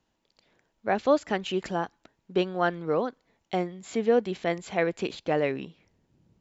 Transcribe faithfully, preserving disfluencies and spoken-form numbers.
Raffles Country Club Beng Wan Road and Civil Defence Heritage Gallery